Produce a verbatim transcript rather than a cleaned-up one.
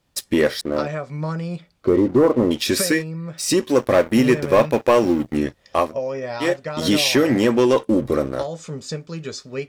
Спешно. Коридорные часы сипло пробили два пополудни, а в доме еще не было убрано.